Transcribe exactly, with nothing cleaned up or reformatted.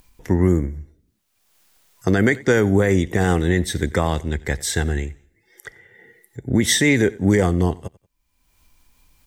upper room. And they make their way down and into the Garden of Gethsemane. We see that we are not